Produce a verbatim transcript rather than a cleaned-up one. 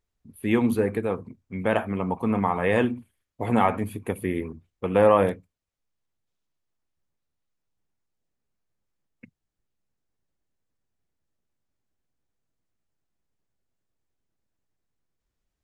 في يوم زي كده امبارح من لما كنا مع العيال واحنا قاعدين في الكافيه، ولا ايه رايك؟